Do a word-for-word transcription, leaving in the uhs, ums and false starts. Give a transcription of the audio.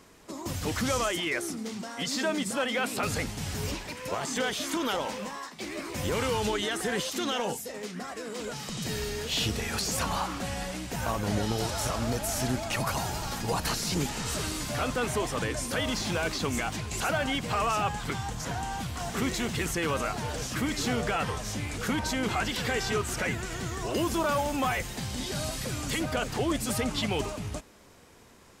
徳川家康、石田三成が参戦。わしは人なろう。夜をも癒せる人なろう。秀吉様、あの者を斬滅する許可を私に。簡単操作でスタイリッシュなアクションがさらにパワーアップ。空中牽制技、空中ガード、空中弾き返しを使い大空を前。天下統一戦記モード。